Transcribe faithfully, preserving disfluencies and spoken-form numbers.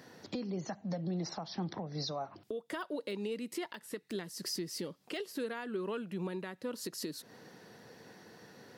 et les actes d'administration provisoire. Au cas où un héritier accepte la succession, quel sera le rôle du mandataire successeur?